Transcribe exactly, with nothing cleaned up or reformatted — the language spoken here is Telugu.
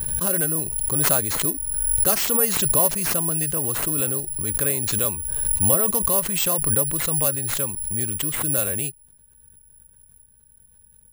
ఉదాహరణను కొనసాగిస్తూ కస్టమైజ్డ్ కాఫీ సంబంధిత వస్తువులను విక్రయించడం మరొక కాఫీ షాప్ డబ్బు సంపాదించడం మీరు చూస్తున్నారని